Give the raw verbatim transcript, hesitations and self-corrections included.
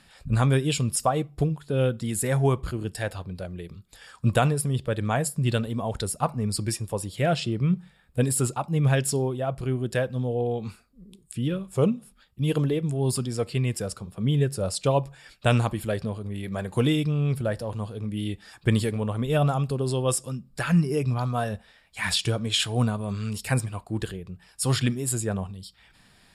dann haben wir eh schon zwei Punkte, die sehr hohe Priorität haben in deinem Leben. Und dann ist nämlich bei den meisten, die dann eben auch das Abnehmen so ein bisschen vor sich herschieben, dann ist das Abnehmen halt so, ja, Priorität Nummer vier, fünf in ihrem Leben, wo so dieser, okay, nee, zuerst kommt Familie, zuerst Job, dann habe ich vielleicht noch irgendwie meine Kollegen, vielleicht auch noch irgendwie, bin ich irgendwo noch im Ehrenamt oder sowas und dann irgendwann mal, ja, es stört mich schon, aber hm, ich kann es mir noch gut reden. So schlimm ist es ja noch nicht.